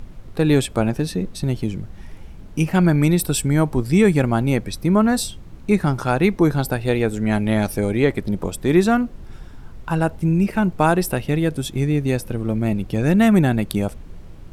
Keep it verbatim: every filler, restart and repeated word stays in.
Τελείωσε η παρένθεση, συνεχίζουμε. Είχαμε μείνει στο σημείο που δύο Γερμανοί επιστήμονες είχαν χαρεί που είχαν στα χέρια τους μια νέα θεωρία και την υποστήριζαν, αλλά την είχαν πάρει στα χέρια τους ήδη διαστρεβλωμένη και δεν έμειναν εκεί.